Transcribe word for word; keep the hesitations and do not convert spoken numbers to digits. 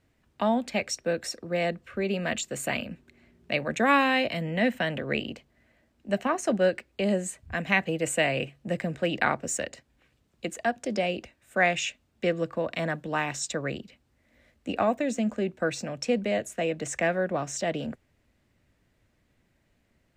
All textbooks read pretty much the same. They were dry and no fun to read. The Fossil book is, I'm happy to say, the complete opposite. It's up-to-date, fresh, biblical, and a blast to read. The authors include personal tidbits they have discovered while studying.